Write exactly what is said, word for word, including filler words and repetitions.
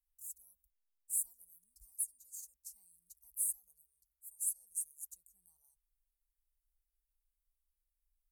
Stop Sutherland. Passengers should change at Sutherland for services to Cronulla.